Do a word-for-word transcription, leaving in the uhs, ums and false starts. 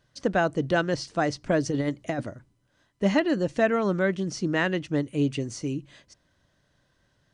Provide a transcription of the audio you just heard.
About the dumbest vice president ever. The head of the Federal Emergency Management Agency